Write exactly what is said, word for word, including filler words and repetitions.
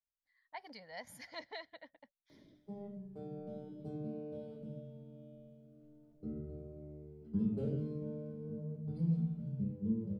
I can do this.